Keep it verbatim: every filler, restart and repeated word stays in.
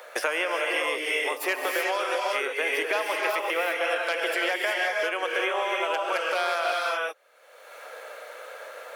Sabíamos que con cierto temor eh, planificamos este festival acá en el Parque Chuquiaca, pero hemos tenido una respuesta